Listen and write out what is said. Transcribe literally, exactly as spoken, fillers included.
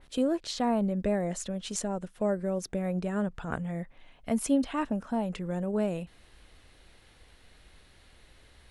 She looked shy and embarrassed when she saw the four girls bearing down upon her, and seemed half inclined to run away.